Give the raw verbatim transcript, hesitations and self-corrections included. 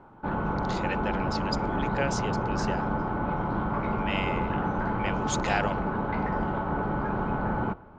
gerente de relaciones públicas y después ya me, me buscaron.